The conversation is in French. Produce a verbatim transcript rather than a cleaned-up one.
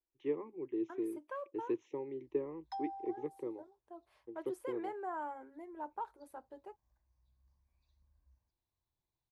dirhams ou les, Ah, mais c'est c'est- top, les hein? sept cent mille dirhams? Oui, Ouais, c'est exactement. vraiment top. Bah, tu sais, Exactement. même, euh, même l'appart, ça peut être